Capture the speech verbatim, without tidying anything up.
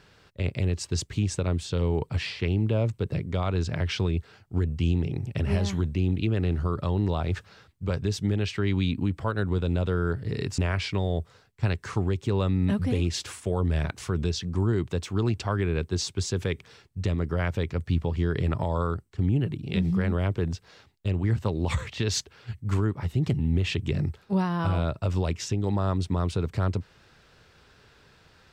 And, and it's this piece that I'm so ashamed of, but that God is actually redeeming and yeah. has redeemed even in her own life. But this ministry, we we partnered with another, it's national kind of curriculum-based okay. format for this group that's really targeted at this specific demographic of people here in our community in mm-hmm. Grand Rapids. And we're the largest group, I think, in Michigan. Wow. Uh, of like single moms, moms that have contemplated.